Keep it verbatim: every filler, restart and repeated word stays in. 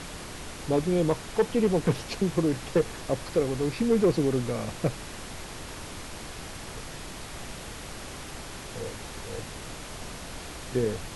나중에 막 껍질이 벗겨질 정도로 이렇게 아프더라고. 너무 힘을 줘서 그런가. 네. 네.